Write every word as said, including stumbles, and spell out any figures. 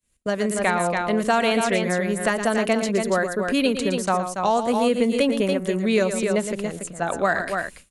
Levin scowled, and without answering her, he sat down again to his work, repeating to himself all that he had been thinking of the real significance of that work.